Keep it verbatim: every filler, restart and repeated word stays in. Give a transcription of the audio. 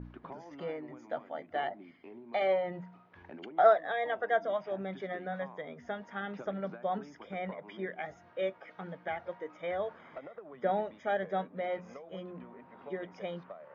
the skin and stuff like that. And uh, and I forgot to also mention another thing. Sometimes some of the bumps can appear as ick on the back of the tail. Don't try to dump meds in your tank